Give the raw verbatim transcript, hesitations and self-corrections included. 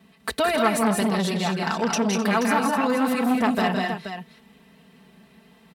Kto je vlastne Peter Žiga? O čom je kauza okolo jeho firmy Tupperware?